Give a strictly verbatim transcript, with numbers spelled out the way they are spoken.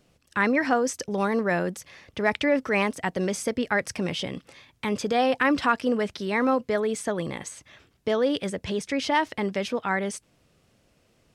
I'm your host, Lauren Rhodes, Director of Grants at the Mississippi Arts Commission, and today I'm talking with Guillermo Billy Salinas. Billy is a pastry chef and visual artist.